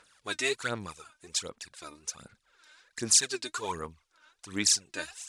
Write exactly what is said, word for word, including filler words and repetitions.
My dear grandmother, interrupted Valentine, consider decorum, the recent death,